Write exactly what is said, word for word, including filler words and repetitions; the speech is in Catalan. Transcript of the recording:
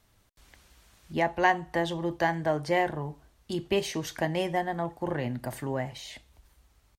Hi ha plantes brotant del gerro i peixos que neden en el corrent que flueix.